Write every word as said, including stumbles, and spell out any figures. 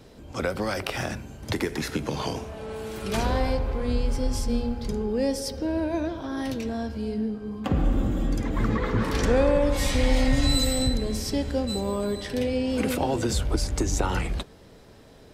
Whatever I can to get these people home. Light breezes seem to whisper, I love you. Birds sing in the sycamore tree. What if all this was designed?